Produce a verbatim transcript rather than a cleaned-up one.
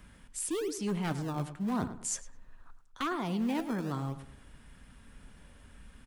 Seems you have loved once. I never love.